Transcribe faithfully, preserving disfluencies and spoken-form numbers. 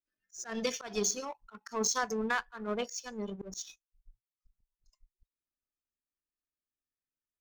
Sande falleció a causa de una anorexia nerviosa.